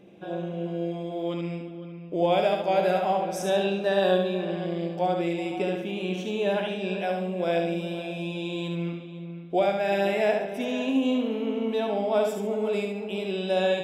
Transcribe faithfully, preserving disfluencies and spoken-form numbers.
ولقد أرسلنا من قبلك في شيع الأولين وما يأتيهم من رسول إلا